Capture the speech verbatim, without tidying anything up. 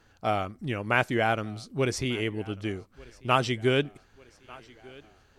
Um, you know, Matthew Adams, what is he able to do? Najee Good?